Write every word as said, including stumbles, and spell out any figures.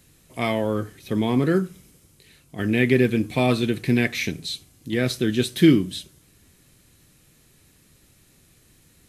our thermometer are negative and positive connections. Yes, they're just tubes.